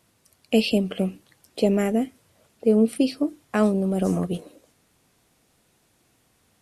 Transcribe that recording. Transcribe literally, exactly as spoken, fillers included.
Ejemplo: llamada de un fijo a un número móvil.